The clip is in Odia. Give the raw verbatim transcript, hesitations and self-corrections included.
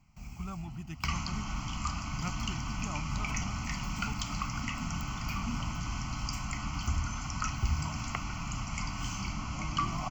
କୁକୁଲା ମୁଭି ଦେଖିବା ପରେ ରାତିରେ ଏମିତି ଅନ୍ଧାର